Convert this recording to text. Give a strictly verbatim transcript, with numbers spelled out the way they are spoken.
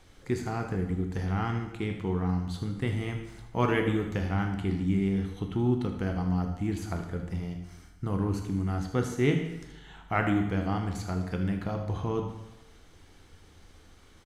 کے ساتھ radio Tehran کے پروگرام سنتے ہیں اور ریڈیو تہران کے لیے خطوط اور پیغامات بھی ارسال کرتے ہیں۔ نوروز کی مناسبت سے آڈیو پیغام ارسال کرنے کا بہت